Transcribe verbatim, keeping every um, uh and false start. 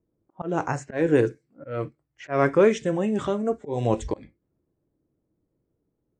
حالا از طریق شبکه‌های اجتماعی میخوایم اینو پروموت کنیم.